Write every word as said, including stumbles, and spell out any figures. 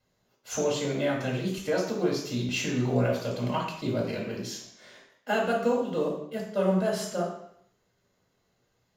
får sin egentligen riktiga storhetstid tjugo år efter att de aktiva delvis. Är Bagoldo ett av de bästa